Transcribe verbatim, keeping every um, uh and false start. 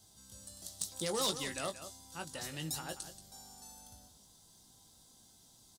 Yeah, we're all geared up. I have diamond hat.